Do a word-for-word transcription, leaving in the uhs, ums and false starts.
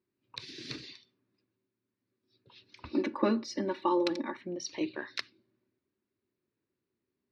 The quotes in the following are from this paper.